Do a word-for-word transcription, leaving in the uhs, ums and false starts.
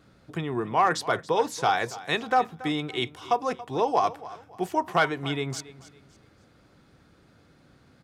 Opening remarks by both sides ended up being a public blow-up before private meetings